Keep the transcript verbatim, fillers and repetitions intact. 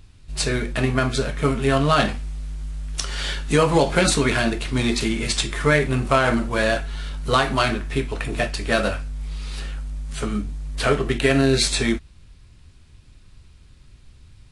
to any members that are currently online. The overall principle behind the community is to create an environment where like-minded people can get together, from total beginners to